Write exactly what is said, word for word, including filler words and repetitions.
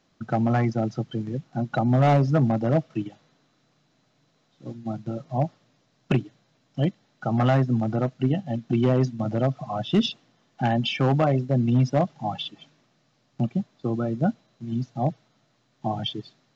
Kamala is also prevailed, and Kamala is the mother of Priya. So mother of Priya, right? Kamala is the mother of Priya, and Priya is mother of Ashish, and Shobha is the niece of Ashish. Okay, Shobha is the niece of Ashish.